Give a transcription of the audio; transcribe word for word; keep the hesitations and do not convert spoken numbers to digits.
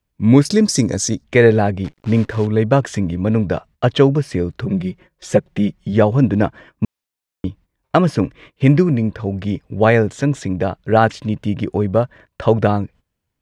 ꯃꯨꯁꯂꯤꯝꯁꯤꯡ ꯑꯁꯤ ꯀꯦꯔꯂꯥꯒꯤ ꯅꯤꯡꯊꯧ ꯂꯩꯕꯥꯛꯁꯤꯡꯒꯤ ꯃꯅꯨꯡꯗ ꯑꯆꯧꯕ ꯁꯦꯜ ꯊꯨꯝꯒꯤ ꯁꯛꯇꯤ ꯌꯥꯎꯍꯟꯗꯨꯅ ꯑꯃꯁꯨꯡ ꯍꯤꯟꯗꯨ ꯅꯤꯡꯊꯧꯒꯤ ꯋꯥꯌꯦꯜꯁꯪꯁꯤꯡꯗ ꯔꯥꯖꯅꯤꯇꯤꯒꯤ ꯑꯣꯏꯕ ꯊꯧꯗꯥꯡ